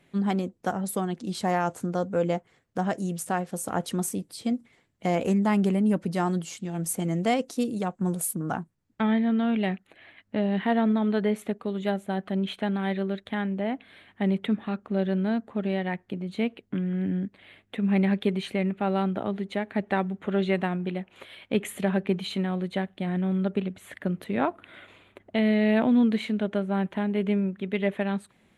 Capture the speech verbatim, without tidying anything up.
hani daha sonraki iş hayatında böyle daha iyi bir sayfası açması için e, elinden geleni yapacağını düşünüyorum senin de, ki yapmalısın da. Aynen öyle. Eee, her anlamda destek olacağız zaten işten ayrılırken de hani tüm haklarını koruyarak gidecek. Hmm, tüm hani hak edişlerini falan da alacak. Hatta bu projeden bile ekstra hak edişini alacak, yani onda bile bir sıkıntı yok. Eee, onun dışında da zaten dediğim gibi referans